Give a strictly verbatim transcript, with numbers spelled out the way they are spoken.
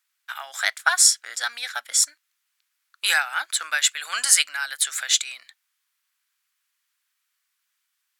Auch etwas, will Samira wissen? Ja, zum Beispiel Hundesignale zu verstehen.